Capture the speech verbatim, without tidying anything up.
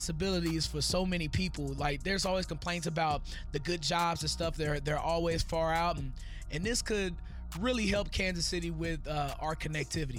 Abilities for so many people. Like there's always complaints about the good jobs and stuff. They're they're always far out, and and this could really help Kansas City with uh, our connectivity.